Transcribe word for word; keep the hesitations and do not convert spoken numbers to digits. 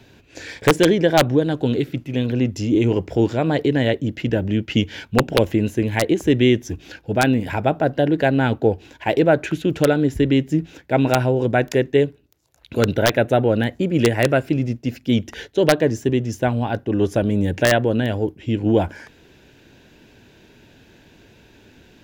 Re se re ile ra bua nakong e fetileng re le D A hore programa ena ya E P W P mo provinseng ha e sebetse hobane ha ba patalwe ka nako, ha e ba thuse ho thola mesebetsi ka mora hore ba qete kontraka tsa bona, ebile ha e ba fe le certificate tseo ba ka di sebedisang ho atolosa menyetla ya bona ya ho hirua